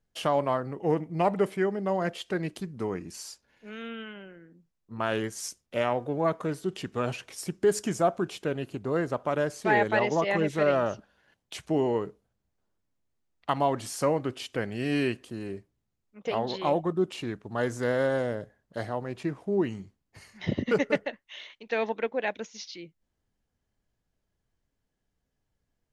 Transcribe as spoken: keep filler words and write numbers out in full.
achar o nome. O nome do filme não é Titanic dois. Hum. Mas é alguma coisa do tipo. Eu acho que se pesquisar por Titanic dois, aparece Vai ele. Alguma aparecer a coisa referência. tipo A Maldição do Titanic, al- Entendi. algo do tipo. Mas é, é realmente ruim. Então eu vou procurar pra assistir.